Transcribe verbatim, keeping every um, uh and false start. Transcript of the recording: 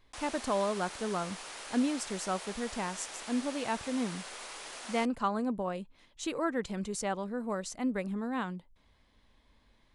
Capitola, left alone, amused herself with her tasks until the afternoon. Then, calling a boy, she ordered him to saddle her horse and bring him around.